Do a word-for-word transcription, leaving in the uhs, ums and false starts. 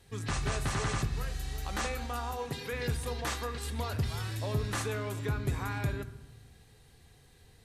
was the best way. I made my whole advance on my first month. All them zeros got me higher than